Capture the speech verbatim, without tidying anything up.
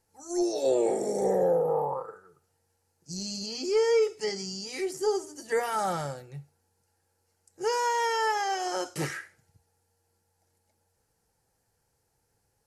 Roar! Yay, Betty, you're so strong! Ah!